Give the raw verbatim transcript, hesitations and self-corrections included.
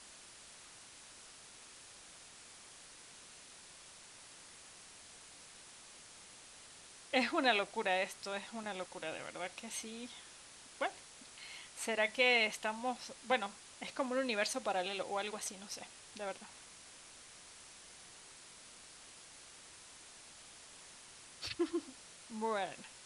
Es una locura esto, es una locura, de verdad que sí. Bueno, ¿será que estamos, bueno, es como un universo paralelo o algo así, no sé, de verdad. Bueno.